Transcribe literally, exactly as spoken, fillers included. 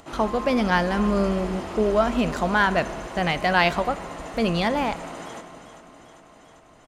เขาก็เป็นอย่างนั้นละมึงกูว่าเห็นเขามาแบบแต่ไหนแต่ไรเขาก็เป็นอย่างนี้แหละ